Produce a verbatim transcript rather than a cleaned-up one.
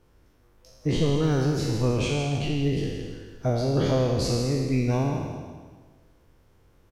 یک نمونه از این سفارش‌ها اینکه یک ابزار خبررسانی بینا